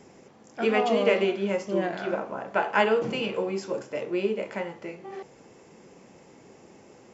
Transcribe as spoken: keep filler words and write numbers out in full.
eventually that lady has to give up what but I don't think it always works that way that kind of thing